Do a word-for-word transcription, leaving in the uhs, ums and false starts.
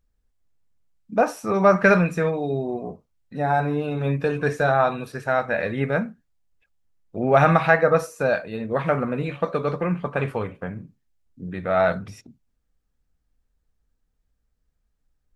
بس وبعد كده بنسيبه يعني من تلت ساعة لنص ساعة تقريبا. وأهم حاجة بس يعني واحنا لما نيجي نحط البيضة كله بنحط عليه فويل، فاهم؟ بيبقى